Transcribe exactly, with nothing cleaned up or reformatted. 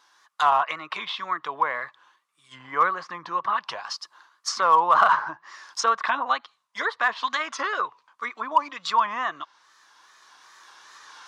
Uh, and in case you weren't aware, you're listening to a podcast. So, uh, so it's kind of like your special day too. We, we want you to join in.